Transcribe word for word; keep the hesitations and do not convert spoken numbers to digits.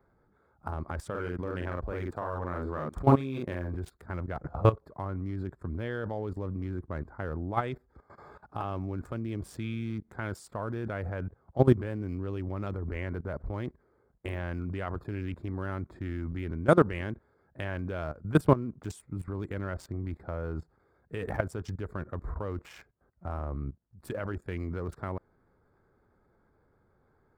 Um, I started learning how to play guitar when I was around twenty and just kind of got hooked on music from there. I've always loved music my entire life. Um, when Fun D M C kind of started, I had only been in really one other band at that point, and the opportunity came around to be in another band, and uh, this one just was really interesting because it had such a different approach um, to everything that was kind of like